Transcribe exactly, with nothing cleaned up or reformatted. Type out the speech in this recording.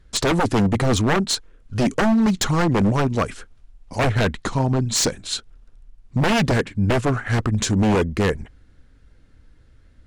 everything because once, the only time in my life, I had common sense. May that never happen to me again.